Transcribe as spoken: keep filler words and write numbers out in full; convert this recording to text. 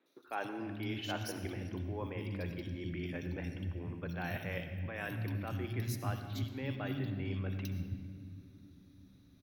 قانون کے شاسن کے محدود کو امریکہ کے لیے بے حد مہتوپورن بتایا ہے۔ بیان کے مطابق اس بات چیت میں بائیڈن نے ملٹی